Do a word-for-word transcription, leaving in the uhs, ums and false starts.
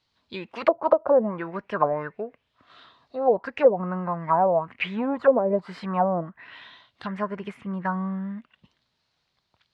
이 꾸덕꾸덕한 요거트 말고 이거 어떻게 먹는 건가요? 비율 좀 알려주시면 감사드리겠습니다.